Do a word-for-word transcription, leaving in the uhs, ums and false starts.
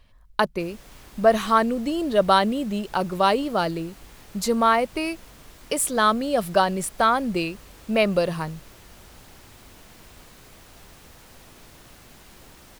ਅਤੇ ਬਰਹਾਨੂਦੀਨ ਰੱਬਾਨੀ ਦੀ ਅਗਵਾਈ ਵਾਲੇ ਜਮਾਇਤ ਏ ਇਸਲਾਮੀ ਅਫ਼ਗ਼ਾਨਿਸਤਾਨ ਦੇ ਮੈਂਬਰ ਹਨ।